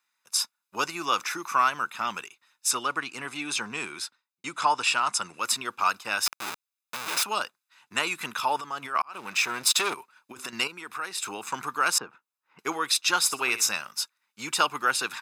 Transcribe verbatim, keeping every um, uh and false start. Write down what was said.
Whether you love true crime or comedy, celebrity interviews or news, you call the shots on what's in your podcast. Guess what? Now you can call them on your auto insurance too with the Name Your Price tool from Progressive. It works just the way it sounds. You tell Progressive